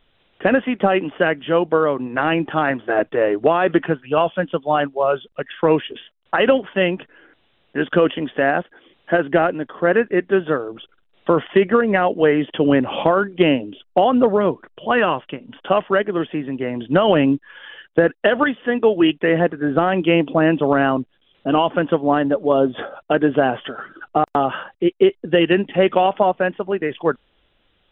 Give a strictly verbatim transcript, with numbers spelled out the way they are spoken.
Tennessee Titans sacked Joe Burrow nine times that day. Why? Because the offensive line was atrocious. I don't think this coaching staff has gotten the credit it deserves for figuring out ways to win hard games on the road, playoff games, tough regular season games, knowing that every single week they had to design game plans around an offensive line that was a disaster. Uh, it, it, they didn't take off offensively. They scored